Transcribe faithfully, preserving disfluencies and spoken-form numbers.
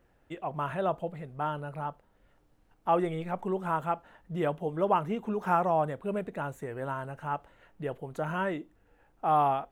ออกมาให้เราพบเห็นบ้างนะครับเอาอย่างนี้ครับคุณลูกค้าครับเดี๋ยวผมระหว่างที่คุณลูกค้ารอเนี่ยเพื่อไม่เป็นการเสียเวลานะครับเดี๋ยวผมจะให้